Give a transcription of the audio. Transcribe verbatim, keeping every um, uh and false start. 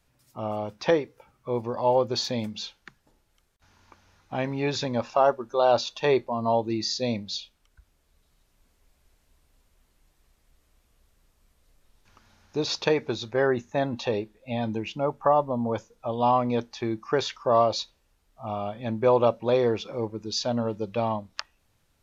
uh, tape over all of the seams. I'm using a fiberglass tape on all these seams. This tape is very thin tape, and there's no problem with allowing it to crisscross uh, and build up layers over the center of the dome.